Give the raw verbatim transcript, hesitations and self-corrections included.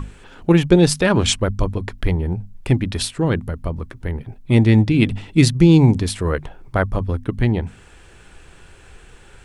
What has been established by public opinion can be destroyed by public opinion, and indeed is being destroyed by public opinion.